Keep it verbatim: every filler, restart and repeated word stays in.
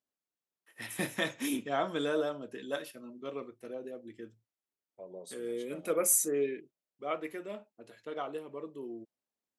يا عم لا لا ما تقلقش، انا مجرب الطريقه دي قبل كده. خلاص ماشي، آه، انت تمام. بس آه، بعد كده هتحتاج عليها برضو